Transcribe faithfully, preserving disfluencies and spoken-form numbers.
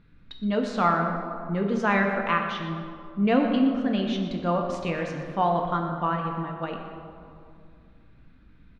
No sorrow, no desire for action, no inclination to go upstairs and fall upon the body of my wife.